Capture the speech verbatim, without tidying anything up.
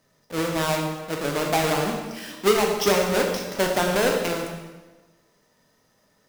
Okay, now I go one by one. We have John Wick, co-founder and